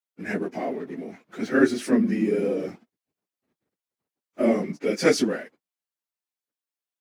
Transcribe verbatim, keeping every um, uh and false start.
doesn't have her power anymore because hers is from the uh, um, the Tesseract.